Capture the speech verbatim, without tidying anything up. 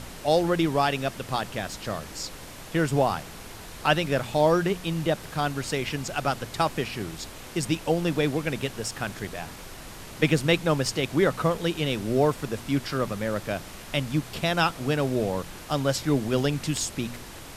already riding up the podcast charts. Here's why. I think that hard, in-depth conversations about the tough issues is the only way we're going to get this country back. Because make no mistake, we are currently in a war for the future of America, and you cannot win a war unless you're willing to speak